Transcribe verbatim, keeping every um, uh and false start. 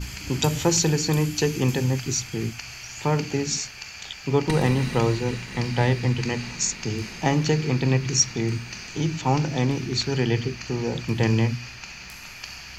The first solution is check internet speed. For this, go to any browser and type internet speed and check internet speed. If found any issue related to the internet,